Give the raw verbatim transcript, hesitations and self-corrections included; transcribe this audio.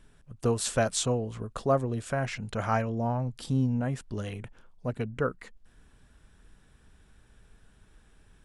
But those fat soles were cleverly fashioned to hide a long, keen knife blade like a dirk.